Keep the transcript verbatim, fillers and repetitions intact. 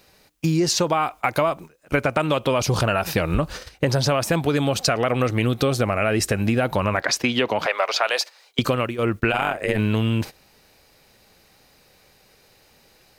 y eso va acaba retratando a toda su generación, ¿no? En San Sebastián pudimos charlar unos minutos de manera distendida con Ana Castillo, con Jaime Rosales y con Oriol Pla en un